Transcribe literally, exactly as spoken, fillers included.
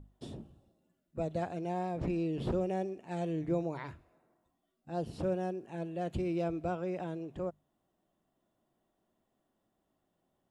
بدأنا في سنن الجمعة، السنن التي ينبغي أن